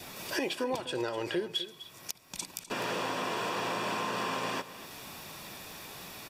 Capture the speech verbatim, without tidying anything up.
Thanks for watching that one, Tubes.